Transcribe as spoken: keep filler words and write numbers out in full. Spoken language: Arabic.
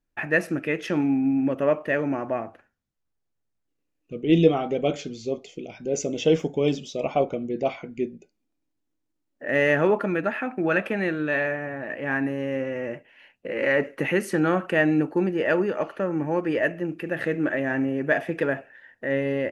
احداث ما كانتش م- مترابطه قوي مع بعض. طب ايه اللي ما عجبكش بالظبط في الاحداث؟ انا شايفه كويس بصراحة وكان بيضحك جدا. آه، هو كان بيضحك، ولكن ال آه، يعني آه، تحس ان هو كان كوميدي قوي اكتر ما هو بيقدم كده خدمة، يعني بقى فكرة. آه،